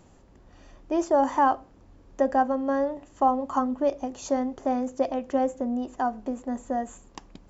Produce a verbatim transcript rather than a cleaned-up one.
this will help the government form concrete action plans to address the needs of businesses